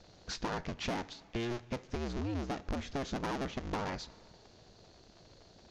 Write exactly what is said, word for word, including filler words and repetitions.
stack of chips, and it's these wings that push through some ownership bias.